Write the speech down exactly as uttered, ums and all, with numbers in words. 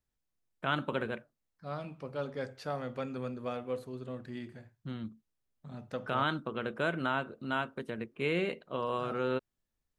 कान पकड़कर। कान पकड़ के, अच्छा मैं बंद बंद बार बार सोच रहा हूँ, ठीक है। हम्म। हाँ तब कहा। कान पकड़कर नाक नाक पे चढ़ के, और हाँ